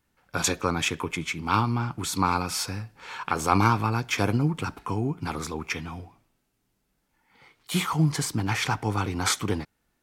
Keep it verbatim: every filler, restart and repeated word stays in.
řekla naše kočičí máma, usmála se a zamávala černou tlapkou na rozloučenou. Tichounce jsme našlapovali na studené